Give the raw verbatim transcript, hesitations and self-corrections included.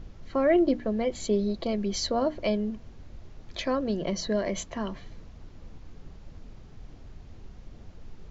Foreign diplomats say he can be suave and charming as well as tough.